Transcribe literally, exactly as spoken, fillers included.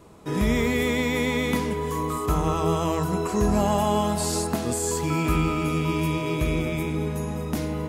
Far across the sea,